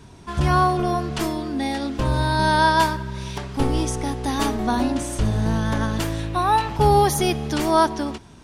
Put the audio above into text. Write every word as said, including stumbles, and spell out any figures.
Joulun tunnelmaa kuiskata vain saa, on kuusi tuotu.